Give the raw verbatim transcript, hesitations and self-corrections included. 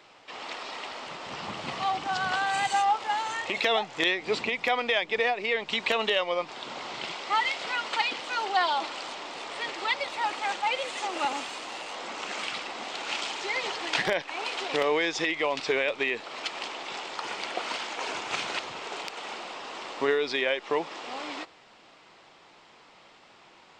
Oh God, oh God. Keep coming. Yeah, just keep coming down. Get out here and keep coming down with them. How did trout fight so well? Since when did trout start fighting so well? Seriously, well, where's he gone to out there? Where is he, April?